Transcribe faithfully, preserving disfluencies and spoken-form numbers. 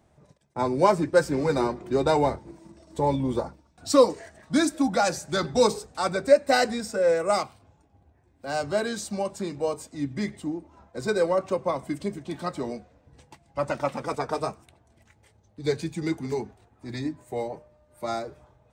And once the person win am, the other one turn loser. So these two guys, they both, as they take tie this uh, rap, a very small thing, but e big too. They say they want chop am fifteen fifteen, count your own. Kata, kata, kata, kata. If they cheat you, make we know. Three, four, five,